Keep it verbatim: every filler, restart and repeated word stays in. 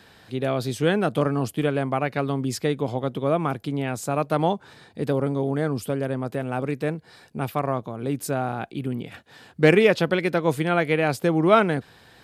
Irabazi zuen, datorren ostiralean Barakaldon Bizkaiko jokatuko da Markina Zaratamo eta hurrengo gunean uztailaren batean Labriten Nafarroako Leitza Iruña. Berria txapelketako finalak ere asteburuan.